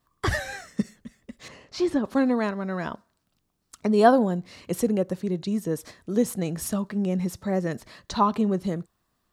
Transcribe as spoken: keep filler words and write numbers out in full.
She's up running around, running around. And the other one is sitting at the feet of Jesus, listening, soaking in his presence, talking with him.